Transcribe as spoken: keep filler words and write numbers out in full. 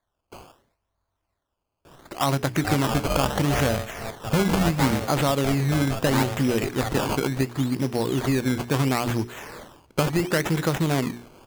Ale taky klimatická krize, hodně lidí a zároveň tady chvíli, jak je odvětví nebo z toho názvu. Každý, jak jsem říkal, jsme nám